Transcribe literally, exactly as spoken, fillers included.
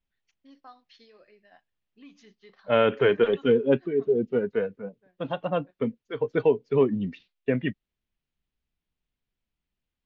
西方 P U A 的励志鸡汤。呃，对对对，呃，对对对对对，对但他但他对本最后最后最后影片并